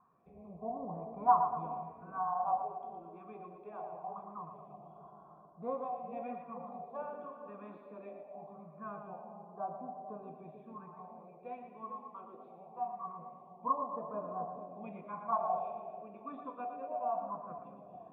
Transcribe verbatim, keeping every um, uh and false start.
in comune che abbia la, la fortuna di avere un teatro come il nostro deve, deve essere utilizzato, deve essere utilizzato da tutte le persone che ritengono, si ritengono pronte per, come dire, campare la scena. Quindi questo cartellone è la dimostrazione.